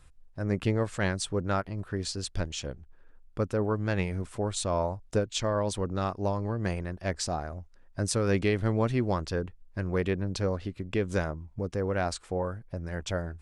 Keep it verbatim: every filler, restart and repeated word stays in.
and the King of France would not increase his pension. But there were many who foresaw that Charles would not long remain in exile, and so they gave him what he wanted, and waited until he could give them what they would ask for in their turn.